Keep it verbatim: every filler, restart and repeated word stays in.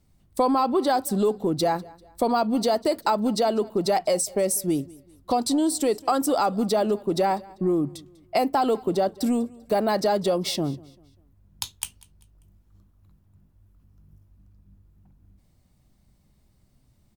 From Abuja to Lokoja, from Abuja take Abuja-Lokoja Expressway, continue straight onto Abuja-Lokoja Road, enter Lokoja through Ganaja Junction.